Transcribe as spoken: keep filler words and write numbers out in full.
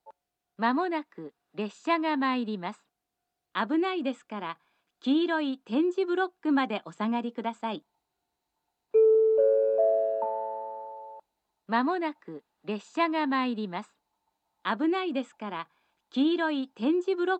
まもなく列車が参ります。危ないですから、黄色い点字ブロックまでお下がりください。まもなく列車が参ります。危ないですから、黄色い点字ブロッ